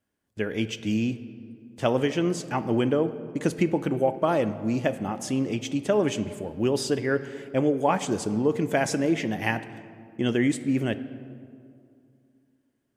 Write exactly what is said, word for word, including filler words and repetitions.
There are H D televisions out in the window because people could walk by, and we have not seen H D television before. We'll sit here and we'll watch this and look in fascination at, you know, there used to be even a